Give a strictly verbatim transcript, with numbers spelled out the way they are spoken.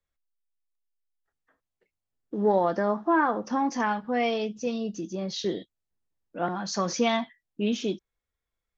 我的话，我通常会建议几件事。呃，首先允许